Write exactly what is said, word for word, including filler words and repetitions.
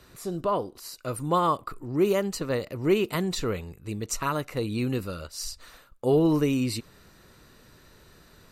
and bolts of Mark re-enter- re-entering the Metallica universe all these